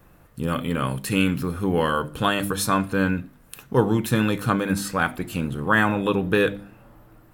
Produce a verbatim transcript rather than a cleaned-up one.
You know, you know, teams who are playing for something will routinely come in and slap the Kings around a little bit.